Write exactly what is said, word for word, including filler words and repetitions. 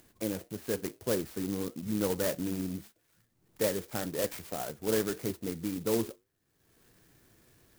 in a specific place. So you know, you know that means that it's time to exercise, whatever the case may be. Those